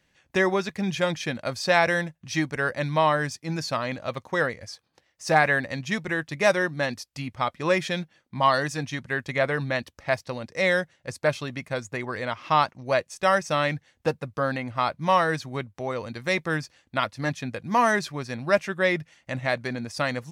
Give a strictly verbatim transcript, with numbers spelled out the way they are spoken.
There was a conjunction of Saturn, Jupiter, and Mars in the sign of Aquarius. Saturn and Jupiter together meant depopulation. Mars and Jupiter together meant pestilent air, especially because they were in a hot, wet star sign that the burning hot Mars would boil into vapors, not to mention that Mars was in retrograde and had been in the sign of